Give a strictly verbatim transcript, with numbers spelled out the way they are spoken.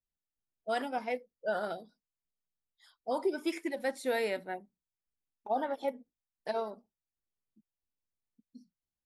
وانا بحب اه ممكن يبقى في اختلافات شويه، فاهم. وانا بحب اه